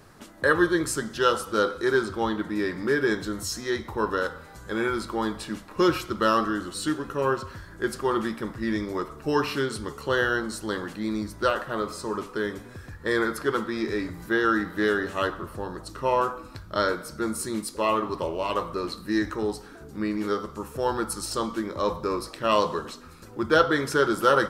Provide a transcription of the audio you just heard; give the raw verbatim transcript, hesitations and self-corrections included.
Everything suggests that it is going to be a mid-engine C eight Corvette, and it is going to push the boundaries of supercars. It's going to be competing with Porsches, McLarens, Lamborghinis, that kind of sort of thing. And it's going to be a very, very high performance car. Uh, it's been seen spotted with a lot of those vehicles, meaning that the performance is something of those calibers. With that being said, is that a